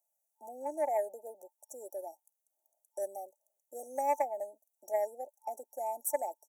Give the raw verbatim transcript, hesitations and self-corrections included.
മൂന്ന് റൈഡുകൾ ബുക്ക് ചെയ്തതാണ്. എന്നാൽ എല്ലാ തവണയും ഡ്രൈവർ അത് ക്യാൻസലാക്കി.